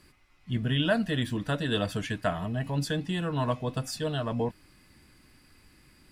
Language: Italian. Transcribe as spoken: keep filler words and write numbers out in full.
I brillanti risultati della società ne consentirono la quotazione alla borsa.